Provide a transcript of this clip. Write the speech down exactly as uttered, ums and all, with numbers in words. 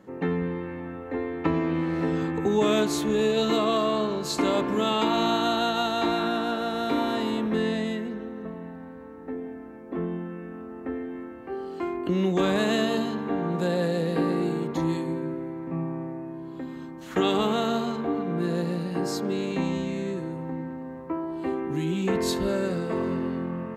Words will all stop rhyming, and when they do, promise me you return.